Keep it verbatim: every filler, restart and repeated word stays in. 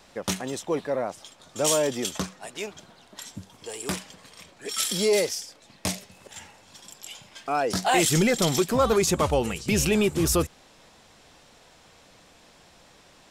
а не сколько раз. Давай один. Один? Даю. Есть! Ай. Ай. Этим летом выкладывайся по полной. Безлимитный сот...